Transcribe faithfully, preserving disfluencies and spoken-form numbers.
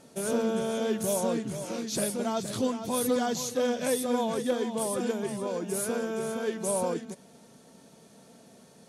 ای وای شمرت خون پر گشته ای وای ای وای ای وای ای وای